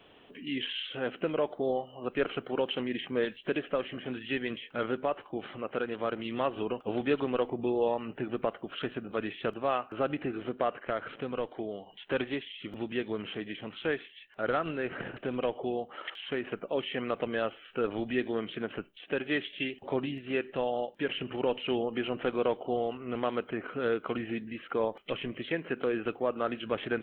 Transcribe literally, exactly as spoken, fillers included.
iż w tym roku za pierwsze półrocze mieliśmy czterysta osiemdziesiąt dziewięć wypadków na terenie Warmii i Mazur. W ubiegłym roku było tych wypadków sześćset dwadzieścia dwa, zabitych w wypadkach w tym roku czterdzieści, w ubiegłym sześćdziesiąt sześć, rannych w tym roku sześćset osiem, natomiast w ubiegłym siedemset czterdzieści. Kolizje to w pierwszym półroczu bieżącego roku mamy tych kolizji blisko osiem tysięcy, to jest dokładna liczba siedem